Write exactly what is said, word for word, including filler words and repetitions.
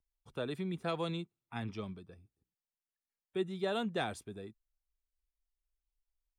مختلفی می توانید انجام بدهید. به دیگران درس بدهید.